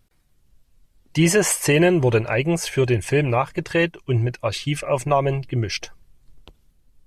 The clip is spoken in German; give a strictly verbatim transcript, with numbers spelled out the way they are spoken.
Diese Szenen wurden eigens für den Film nachgedreht und mit Archivaufnahmen gemischt.